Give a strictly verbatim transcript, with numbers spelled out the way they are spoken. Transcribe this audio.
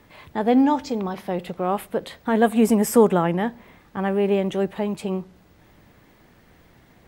Now they're not in my photograph, but I love using a sword liner and I really enjoy painting